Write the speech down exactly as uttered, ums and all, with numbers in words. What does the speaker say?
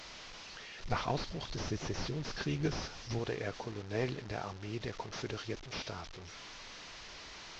Nach Ausbruch des Sezessionskrieges wurde er Colonel in der Armee der Konföderierten Staaten.